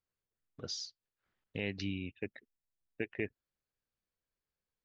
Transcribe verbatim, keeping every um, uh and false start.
بس هي دي فكرة فكرة